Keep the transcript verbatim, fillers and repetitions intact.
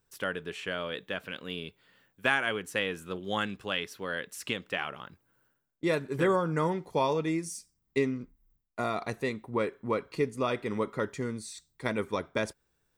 started the show, it definitely, that I would say is the one place where it skimped out on. Yeah, there are known qualities in, uh, I think, what, what kids like and what cartoons kind of like best